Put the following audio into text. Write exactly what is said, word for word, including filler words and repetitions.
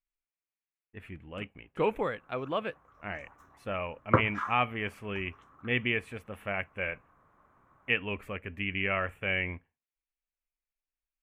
If you'd like me to. Go for it. I would love it. All right. So, I mean, obviously, maybe it's just the fact that it looks like a D D R thing.